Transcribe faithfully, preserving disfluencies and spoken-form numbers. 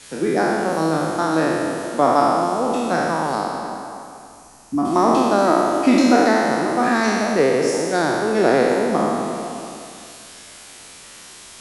Vì ăn ta lên và máu chúng ta là mà máu chúng ta khi chúng ta căng thẳng nó có hai vấn đề xảy ra, có nghĩa là hệ thống mà